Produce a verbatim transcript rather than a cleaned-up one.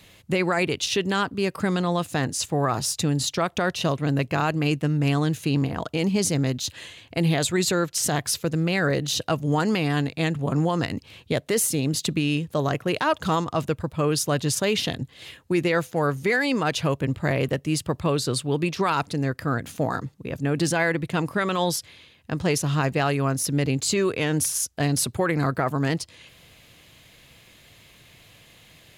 They write, it should not be a criminal offense for us to instruct our children that God made them male and female in his image and has reserved sex for the marriage of one man and one woman. Yet this seems to be the likely outcome of the proposed legislation. We therefore very much hope and pray that these proposals will be dropped in their current form. We have no desire to become criminals and place a high value on submitting to and, and supporting our government.